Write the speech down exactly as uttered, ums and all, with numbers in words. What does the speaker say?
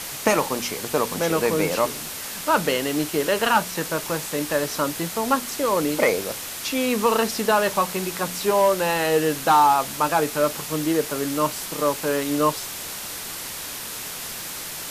Te lo concedo, te lo concedo, lo è concedo. Vero. Va bene Michele, grazie per queste interessanti informazioni. Prego. Ci vorresti dare qualche indicazione da magari per approfondire per il nostro per i nostri